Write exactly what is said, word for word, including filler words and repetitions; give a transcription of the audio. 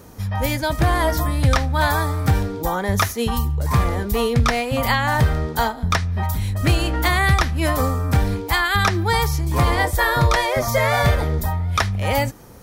Please don't press rewind. Wanna see what can be made out of me and you. I'm wishing, yes, I'm wishing it's